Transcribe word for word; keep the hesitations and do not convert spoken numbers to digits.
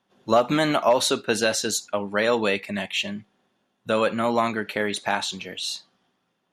Lubmin also possesses a railway connection, though it no longer carries passengers.